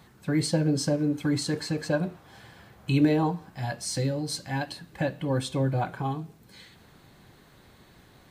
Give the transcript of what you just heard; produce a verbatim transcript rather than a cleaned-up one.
three seven seven, three six six seven. Email at sales at pet door store dot com.